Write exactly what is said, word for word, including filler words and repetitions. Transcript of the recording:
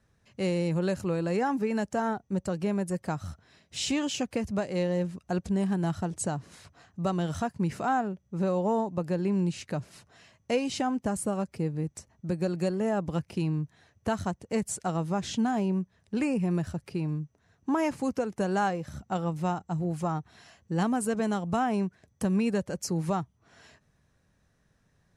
אה, הולך לו אל הים, והנה אתה מתרגם את זה כך. שיר שקט בערב על פני הנחל צף, במרחק מפעל ואורו בגלים נשקף. אי שם טסה רכבת, בגלגלי הברקים, תחת עץ ערבה שניים, לי הם מחכים. מה יפות על תלייך, ערבה אהובה? למה זה בין ארבעים, תמיד את עצובה?